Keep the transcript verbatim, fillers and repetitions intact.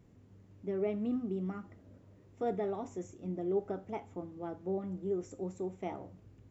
the renminbi marked further losses in the local platform while bond yields also fell